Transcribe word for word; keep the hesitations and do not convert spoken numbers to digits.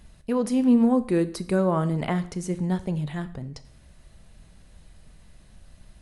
It will do me more good to go on and act as if nothing had happened.